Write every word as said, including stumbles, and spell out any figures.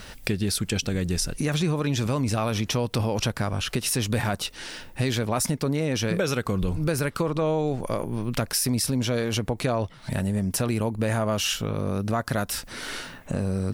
keď je súťaž, tak aj desať. Ja vždy hovorím, že veľmi záleží, čo od toho očakávaš, keď chceš behať. Hej, že vlastne to nie je, že... Bez rekordov. Bez rekordov, tak si myslím, že, že pokiaľ, ja neviem, celý rok behávaš dvakrát